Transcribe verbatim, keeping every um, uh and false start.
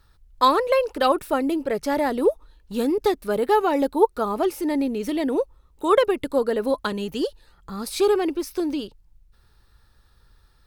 Online crowd funding ప్రచారాలు ఎంత త్వరగా వాళ్లకు కావలసినన్ని నిధులను కూడబెట్టుకోగలవో అనేది ఆశ్చర్యమనిపిస్తుంది.